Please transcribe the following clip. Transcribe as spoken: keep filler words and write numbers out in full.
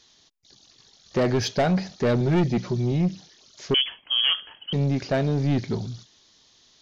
Der Gestank der Mülldeponie zog in die kleine Siedlung.